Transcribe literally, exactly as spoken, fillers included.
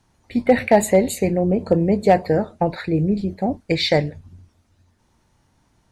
Peter Cassels est nommé comme médiateur entre les militants et Shell.